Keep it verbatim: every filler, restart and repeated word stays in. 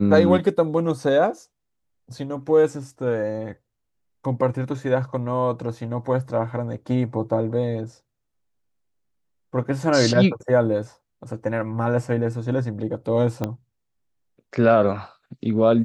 Da igual que tan bueno seas, si no puedes este, compartir tus ideas con otros, si no puedes trabajar en equipo, tal vez. Porque esas son habilidades Sí, sociales. O sea, tener malas habilidades sociales implica todo eso. claro. Igual